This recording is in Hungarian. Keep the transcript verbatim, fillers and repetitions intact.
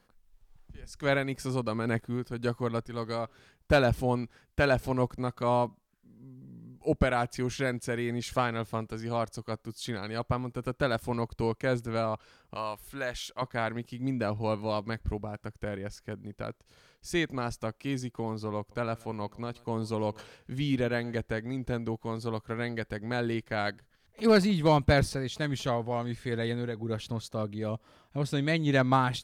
Square Enix az oda menekült, hogy gyakorlatilag a telefon, telefonoknak a operációs rendszerén is Final Fantasy harcokat tudsz csinálni. Apám mondta, tehát a telefonoktól kezdve a, a Flash akármikig mindenhol megpróbáltak terjeszkedni. Tehát szétmásztak kézi konzolok, telefonok, nagy konzolok, Wii-re rengeteg, Nintendo konzolokra rengeteg mellékág. Jó, ez így van persze, és nem is a valamiféle ilyen öreguras nosztalgia. Azt mondom, hogy mennyire más